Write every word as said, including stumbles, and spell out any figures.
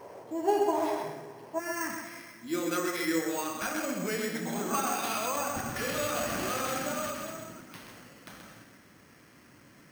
You'll never get your one. I don't wait.